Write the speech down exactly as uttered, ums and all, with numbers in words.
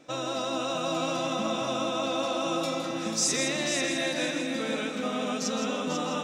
Seneden bir kazama